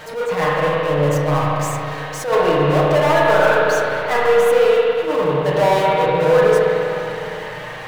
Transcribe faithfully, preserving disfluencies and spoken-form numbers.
That's what's happening in this box. So we look at our verbs and we say, hmm, the dog ignored his